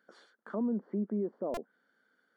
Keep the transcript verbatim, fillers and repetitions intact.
Come and see for yourself.